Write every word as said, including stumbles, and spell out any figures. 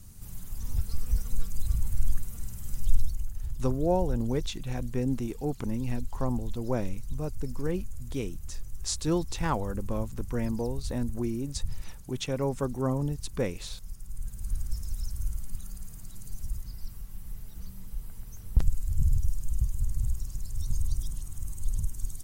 The wall in which it had been the opening had crumbled away, but the great gate still towered above the brambles and weeds which had overgrown its base.